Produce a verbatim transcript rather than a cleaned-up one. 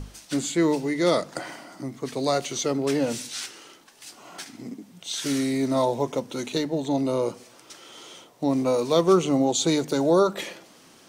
Let's see what we got. And put the latch assembly in. See, and I'll hook up the cables on the on the levers, and we'll see if they work.